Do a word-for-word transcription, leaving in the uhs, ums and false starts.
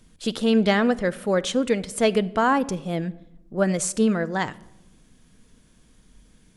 She came down with her four children to say goodbye to him when the steamer left.